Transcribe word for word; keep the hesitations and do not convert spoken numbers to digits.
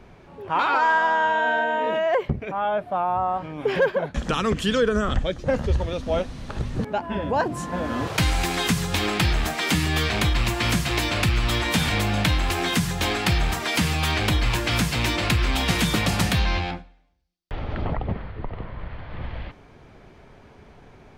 Hej! Hej, far. Der er nogle kilo i den her. Hold kæft, det skal vi da sprøjte. What?